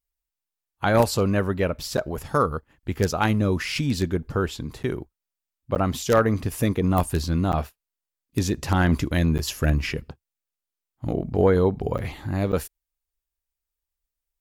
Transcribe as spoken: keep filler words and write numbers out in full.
I also never get upset with her because I know she's a good person too. But I'm starting to think enough is enough. Is it time to end this friendship? Oh boy, oh boy. I have a